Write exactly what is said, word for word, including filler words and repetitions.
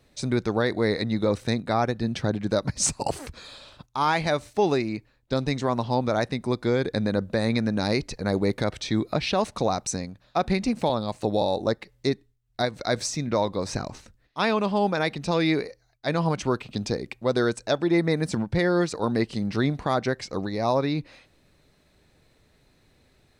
and do it the right way, and you go, thank God I didn't try to do that myself. I have fully done things around the home that I think look good, and then a bang in the night, and I wake up to a shelf collapsing, a painting falling off the wall. Like it, I've I've seen it all go south. I own a home, and I can tell you, I know how much work it can take, whether it's everyday maintenance and repairs or making dream projects a reality.